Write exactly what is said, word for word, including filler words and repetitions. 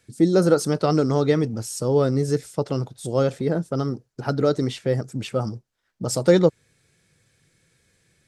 الفيل الازرق سمعت عنه ان هو جامد، بس هو نزل في فتره انا كنت صغير فيها، فانا م- لحد دلوقتي مش فاهم مش فاهمه. بس اعتقد هو